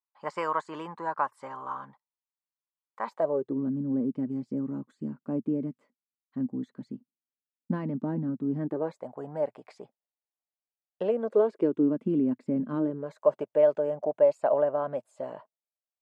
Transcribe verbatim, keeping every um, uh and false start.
ja seurasi lintuja katseellaan. Tästä voi tulla minulle ikäviä seurauksia, kai tiedät, hän kuiskasi. Nainen painautui häntä vasten kuin merkiksi. Linnut laskeutuivat hiljakseen alemmas kohti peltojen kupeessa olevaa metsää.